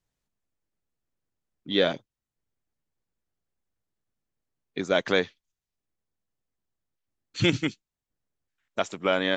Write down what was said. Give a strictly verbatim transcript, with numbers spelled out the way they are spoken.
Yeah, exactly. That's the plan, yeah.